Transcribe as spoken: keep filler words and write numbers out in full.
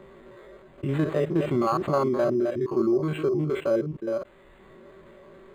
Diese technischen Maßnahmen werden das ökologische Umgestalten der